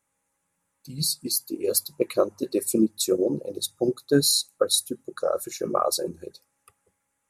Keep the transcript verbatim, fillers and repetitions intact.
Dies ist die erste bekannte Definition eines Punktes als typographische Maßeinheit.